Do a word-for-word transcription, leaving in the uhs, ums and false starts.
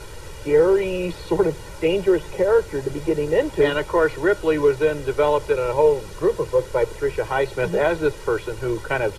scary, sort of dangerous character to be getting into. And of course, Ripley was then developed in a whole group of books by Patricia Highsmith mm-hmm. as this person who kind of